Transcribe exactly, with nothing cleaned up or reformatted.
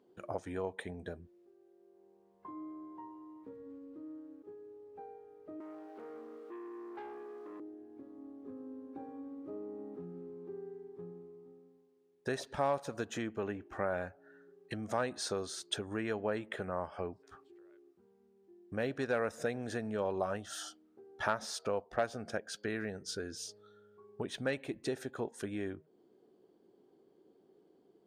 of your kingdom. This part of the Jubilee prayer invites us to reawaken our hope. Maybe there are things in your life, past or present experiences, which make it difficult for you